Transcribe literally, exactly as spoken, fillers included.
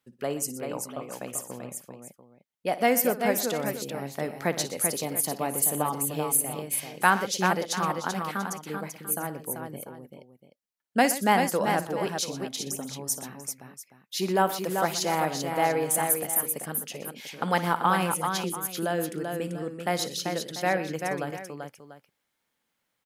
with blazingly old face for it. Yet those who Yet approached Dorothy, though prejudiced against her by this alarming hearsay, found that she had a charm unaccountably reconcilable with it. Most men thought her bewitching when she was on horseback. She loved the fresh air and the various aspects of the country, and when her eyes and cheeks glowed with mingled pleasure, she looked very little like